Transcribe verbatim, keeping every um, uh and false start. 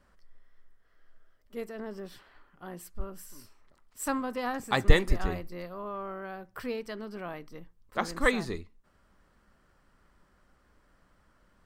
get another, I suppose, somebody else's identity I D or uh, create another I D. That's himself. Crazy.